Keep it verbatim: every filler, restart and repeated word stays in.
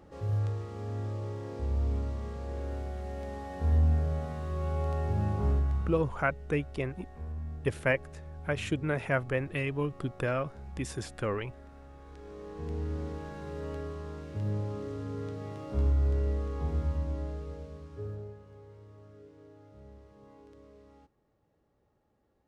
Blow had taken effect, I should not have been able to tell this story.